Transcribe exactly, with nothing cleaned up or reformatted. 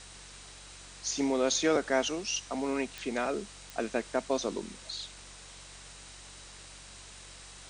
Simulació de casos amb un únic final a detectar pels alumnes.